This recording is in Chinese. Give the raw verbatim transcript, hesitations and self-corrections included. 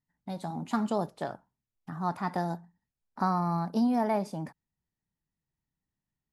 那种创作者，然后他的嗯音乐类型